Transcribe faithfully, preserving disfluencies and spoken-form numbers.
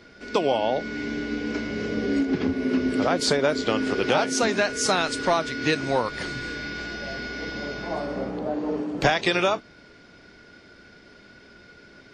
The wall. And I'd say that's done for the day. I'd say that science project didn't work. Packing it up.